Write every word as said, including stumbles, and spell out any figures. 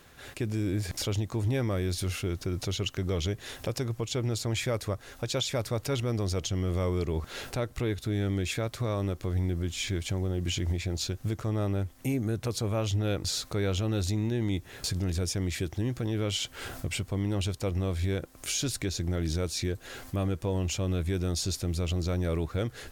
Kiedy strażników nie ma, jest już troszeczkę gorzej, dlatego potrzebne są światła, chociaż światła też będą zatrzymywały ruch. Tak projektujemy światła, one powinny być w ciągu najbliższych miesięcy wykonane i to, co ważne, skojarzone z innymi sygnalizacjami świetlnymi, ponieważ no, przypominam, że w Tarnowie wszystkie sygnalizacje mamy połączone w jeden system zarządzania ruchem,